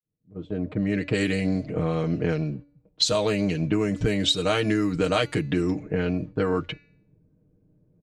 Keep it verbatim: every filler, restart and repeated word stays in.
was in communicating um, and selling and doing things that I knew that I could do, and there were t-